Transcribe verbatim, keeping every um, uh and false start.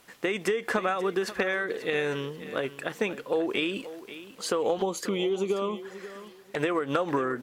They did come out with this pair in, like, I think oh eight, so almost two years ago, and they were numbered.